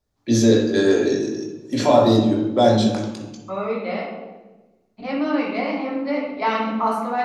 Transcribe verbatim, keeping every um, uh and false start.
bize e, ifade ediyor bence. Öyle. Hem öyle hem de yani aslında